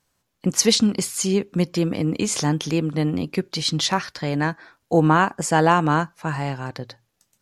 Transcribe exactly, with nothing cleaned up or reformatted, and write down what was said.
Inzwischen ist sie mit dem in Island lebenden ägyptischen Schachtrainer Omar Salama verheiratet.